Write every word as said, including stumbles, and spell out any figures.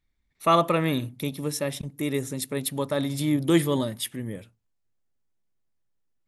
Fala pra mim, quem que você acha interessante pra gente botar ali de dois volantes primeiro?